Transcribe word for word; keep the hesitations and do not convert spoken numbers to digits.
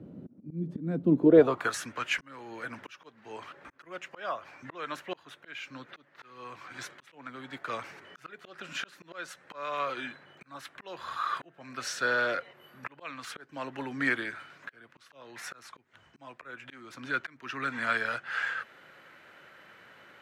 Niti ne toliko v redu, ker sem pač imel eno poškodbo. Drugače pa ja, bilo je nasploh uspešno tudi uh, iz poslovnega vidika. Za leto dva tisoč šestindvajset pa nasploh upam, da se globalno svet malo bolj umiri, ker je postal vse skupaj malo preveč divjo. Se mi zdi, da tempo življenja je